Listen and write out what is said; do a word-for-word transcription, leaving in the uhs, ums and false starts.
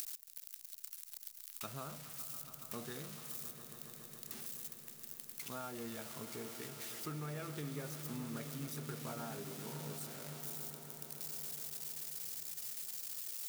Ajá, ok. Ah, ya, ya, ok, ok. Pero no hay algo que digas, mmm, aquí se prepara algo, ¿no? O sea,